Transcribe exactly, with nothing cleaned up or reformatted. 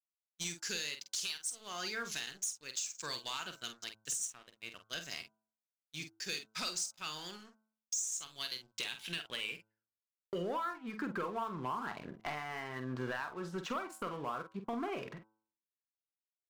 You could cancel all your events, which for a lot of them, like this is how they made a living. You could postpone somewhat indefinitely. Or you could go online, and that was the choice that a lot of people made.